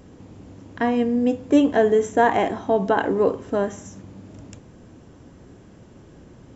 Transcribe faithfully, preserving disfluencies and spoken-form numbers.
I am meeting Alisa at Hobart Road first